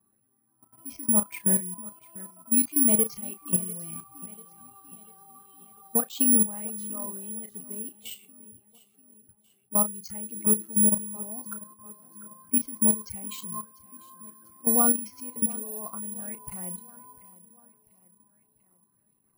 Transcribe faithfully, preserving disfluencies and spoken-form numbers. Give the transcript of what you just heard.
This is not true. You can meditate anywhere. Watching the waves roll in at the beach while you take a beautiful morning walk, this is meditation. Or while you sit and draw on a notepad.